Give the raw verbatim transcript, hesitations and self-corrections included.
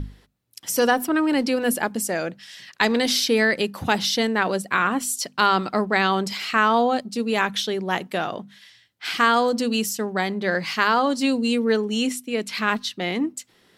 So that's what I'm going to do in this episode. I'm going to share a question that was asked um, around how do we actually let go? How do we surrender? How do we release the attachment